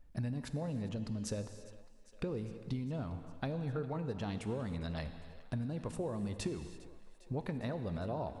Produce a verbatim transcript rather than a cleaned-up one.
And the next morning the gentleman said, "Billy, do you know, I only heard one of the giants roaring in the night, and the night before only two. What can ail them at all?"